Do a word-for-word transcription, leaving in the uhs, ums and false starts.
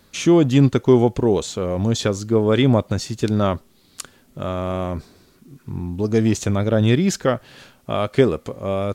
Еще один такой вопрос. Мы сейчас говорим относительно э, благовестия на грани риска. Кэлеб,